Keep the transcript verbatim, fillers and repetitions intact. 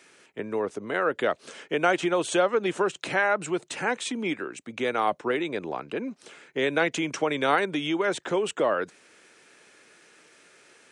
in North America. In nineteen oh seven, the first cabs with taximeters began operating in London. In nineteen twenty-nine, the U S Coast Guard